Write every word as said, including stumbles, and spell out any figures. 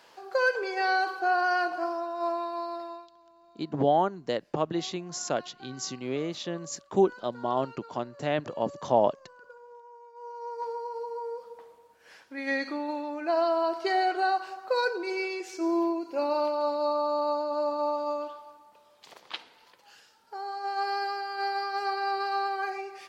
It warned that publishing such insinuations could amount to contempt of court.